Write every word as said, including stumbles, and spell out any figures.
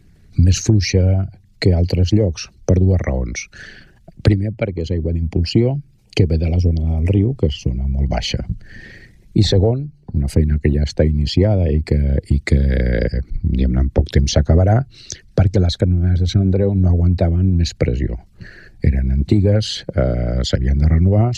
més fluixa que altres llocs, per dues raons. Primer, perquè és aigua d'impulsió, que ve de la zona del riu, que és zona molt baixa. I segon, una feina que ja està iniciada i que, i que diguem-ne, en poc temps s'acabarà, perquè les canoes de Sant Andreu no aguantaven més pressió. Eren antigues, eh, s'havien de renovar,